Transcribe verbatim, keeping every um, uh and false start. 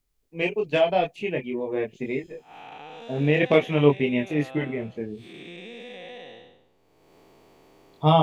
मेरे को ज्यादा अच्छी लगी वो वेब सीरीज, मेरे पर्सनल ओपिनियन से, स्क्विड गेम से भी। हाँ